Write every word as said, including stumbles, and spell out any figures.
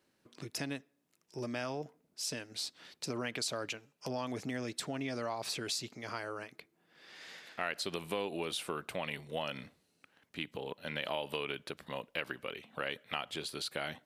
Lieutenant Lamel Sims to the rank of sergeant, along with nearly twenty other officers seeking a higher rank. All right, so the vote was for twenty-one people, and they all voted to promote everybody, right? Not just this guy?